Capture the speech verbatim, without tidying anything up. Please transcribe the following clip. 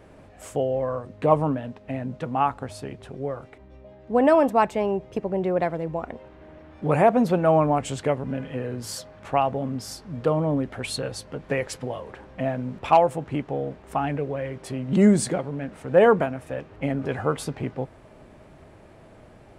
for government and democracy to work. When no one's watching, people can do whatever they want. What happens when no one watches government is problems don't only persist, but they explode. And powerful people find a way to use government for their benefit, and it hurts the people.